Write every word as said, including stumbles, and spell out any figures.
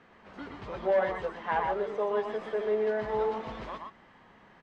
warrants of having a solar system in your home.